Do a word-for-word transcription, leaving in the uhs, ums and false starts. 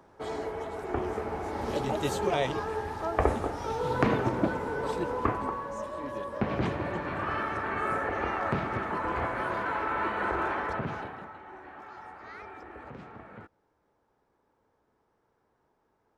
Headed this way.